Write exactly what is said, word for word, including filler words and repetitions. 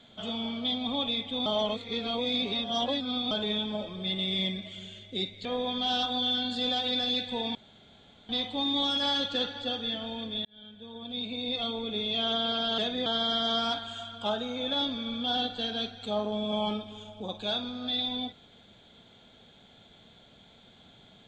منه لتنذر بذويه فرض للمؤمنين اتبعوا ما أنزل إليكم بكم ولا تتبعوا من دونه أولياء قليلا ما تذكرون وكم من